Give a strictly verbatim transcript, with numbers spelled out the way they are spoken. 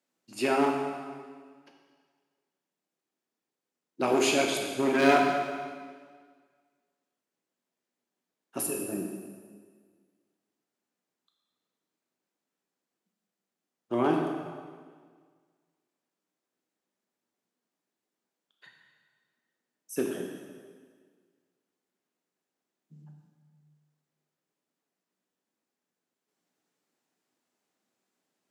quotidien, la recherche du bonheur à cette année. All right? C'est vrai.